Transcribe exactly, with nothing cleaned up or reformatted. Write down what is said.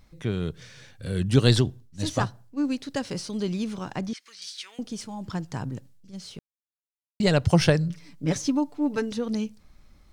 que, euh, du réseau, n'est-ce C'est pas ça. Oui, oui, tout à fait. Ce sont des livres à disposition qui sont empruntables, bien sûr. Et à la prochaine. Merci beaucoup. Bonne journée.